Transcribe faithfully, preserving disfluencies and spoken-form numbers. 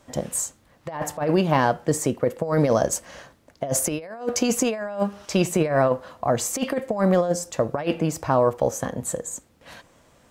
sentence. That's why we have the secret formulas. S C arrow, T C arrow, T C arrow are secret formulas to write these powerful sentences.